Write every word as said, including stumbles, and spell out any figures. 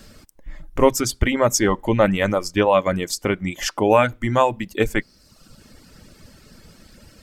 Proces prijímacieho konania na vzdelávanie v stredných školách by mal byť efektívny.